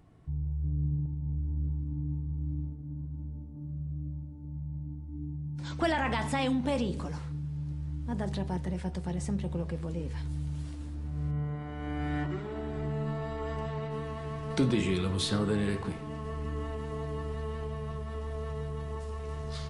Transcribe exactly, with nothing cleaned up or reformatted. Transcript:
Quella ragazza è un pericolo. Ma d'altra parte le hai fatto fare sempre quello che voleva. Tu dici che la possiamo tenere qui?